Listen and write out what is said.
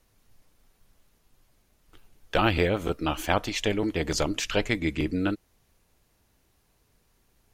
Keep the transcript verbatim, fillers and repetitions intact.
Daher wird nach Fertigstellung der Gesamtstrecke ggf.